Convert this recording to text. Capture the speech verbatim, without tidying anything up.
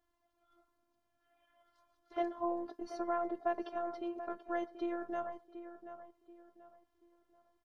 Denhold is surrounded by the county of Red Deer. No, Red Deer, no, Red Deer, no.